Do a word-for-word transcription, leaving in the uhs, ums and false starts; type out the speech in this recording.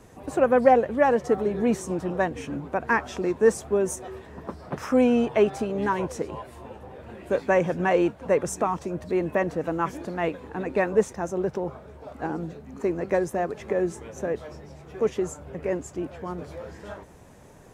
Sort of a rel relatively recent invention, but actually this was pre eighteen ninety that they had made, they were starting to be inventive enough to make, and again this has a little um, thing that goes there which goes, so it pushes against each one.